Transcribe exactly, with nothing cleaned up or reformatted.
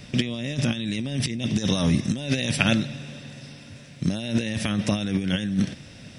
روايات عن الإمام في نقد الراوي. ماذا يفعل ماذا يفعل طالب العلم